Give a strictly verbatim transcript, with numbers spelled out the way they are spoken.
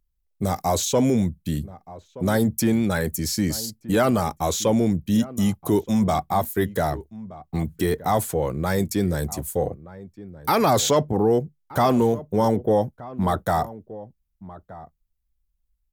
na asọmpi nineteen ninety-six yana asọmpi iko mba Afrịka nke afọ nineteen ninety-four. A na-asọpụrụ Kanu Nwankwo maka